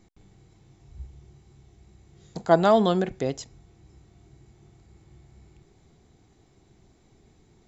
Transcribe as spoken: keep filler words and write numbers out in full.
канал номер пять